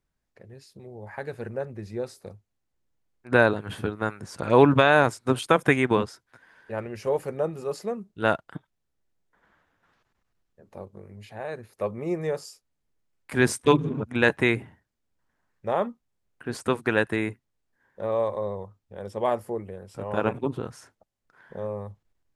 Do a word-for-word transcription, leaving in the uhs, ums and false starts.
كان اسمه حاجة فرنانديز يا اسطى. لا لا مش فرنانديز، اقول بقى أصل انت مش هتعرف تجيبه اصلا. يعني مش هو فرنانديز اصلا؟ لا. طب مش عارف، طب مين يس؟ كريستوف جلاتيه. نعم. كريستوف جلاتيه. اه اه، يعني صباح الفل، يعني ما السلام عليكم. تعرفوش اصلا. اه.